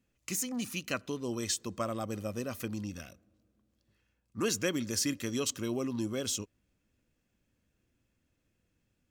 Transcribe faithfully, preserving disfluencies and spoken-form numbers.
¿Qué significa todo esto para la verdadera feminidad? No es débil decir que Dios creó el universo